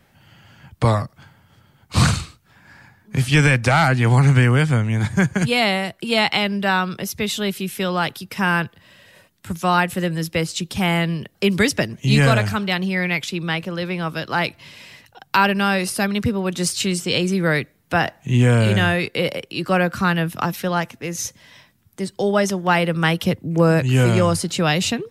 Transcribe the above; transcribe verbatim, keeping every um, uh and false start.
But if you're their dad, you want to be with them, you know. Yeah, yeah, and um, especially if you feel like you can't provide for them as best you can in Brisbane. You've yeah. got to come down here and actually make a living of it. Like, I don't know, so many people would just choose the easy route, but, yeah. you know, it, you got to kind of, I feel like there's there's always a way to make it work yeah. for your situation.